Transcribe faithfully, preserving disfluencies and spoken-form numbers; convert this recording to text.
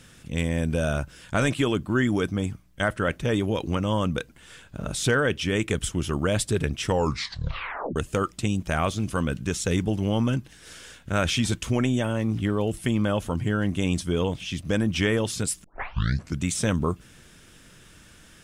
And uh, I think you'll agree with me after I tell you what went on, but uh, Sarah Jacobs was arrested and charged for thirteen thousand dollars from a disabled woman. Uh, she's a twenty-nine-year-old female from here in Gainesville. She's been in jail since the December.